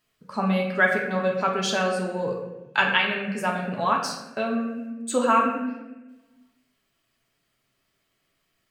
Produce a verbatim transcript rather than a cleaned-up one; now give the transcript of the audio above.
Comic, Graphic Novel Publisher so an einem gesammelten Ort ähm, zu haben.